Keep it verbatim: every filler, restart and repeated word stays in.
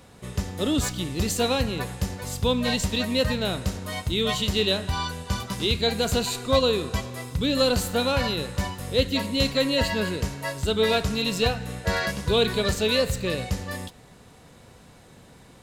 Русский, рисование, вспомнились предметы нам и учителя. И когда со школою было расставание, этих дней, конечно же, забывать нельзя. Горького советская